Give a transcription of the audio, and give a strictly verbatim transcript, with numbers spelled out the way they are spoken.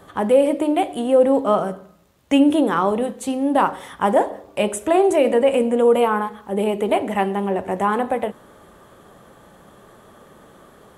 അദ്ദേഹത്തിൻ്റെ ഈ ഒരു തിങ്കിങ്, ആ ഒരു ചിന്ത അത് എക്സ്പ്ലെയിൻ ചെയ്തത് എന്തിലൂടെയാണ്? അദ്ദേഹത്തിൻ്റെ ഗ്രന്ഥങ്ങളിൽ പ്രധാനപ്പെട്ട